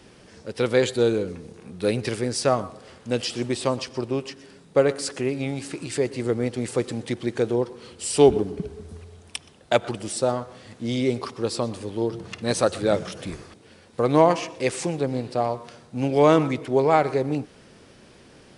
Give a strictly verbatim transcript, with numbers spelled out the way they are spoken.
através da, da intervenção na distribuição dos produtos, para que se crie efetivamente um efeito multiplicador sobre a produção e a incorporação de valor nessa atividade produtiva. Para nós é fundamental, no âmbito alargamento